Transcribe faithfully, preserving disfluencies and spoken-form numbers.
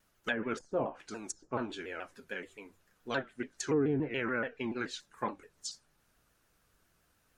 They were soft and spongy after baking, like Victorian-era English crumpets.